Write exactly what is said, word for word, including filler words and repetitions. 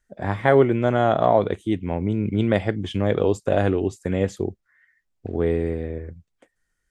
هحاول ان انا اقعد اكيد. ما هو مين مين ما يحبش ان هو يبقى وسط اهله ووسط ناسه و...